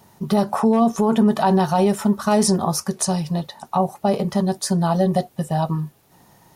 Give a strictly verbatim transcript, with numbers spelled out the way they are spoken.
Der Chor wurde mit einer Reihe von Preisen ausgezeichnet, auch bei internationalen Wettbewerben.